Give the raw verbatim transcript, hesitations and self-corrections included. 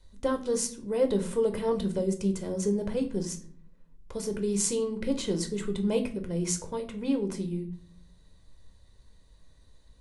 Doubtless read a full account of those details in the papers, possibly seen pictures which would make the place quite real to you.